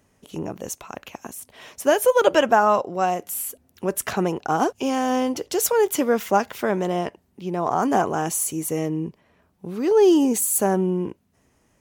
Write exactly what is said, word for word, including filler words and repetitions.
making of this podcast. So that's a little bit about what's what's coming up. And just wanted to reflect for a minute, you know, on that last season. Really some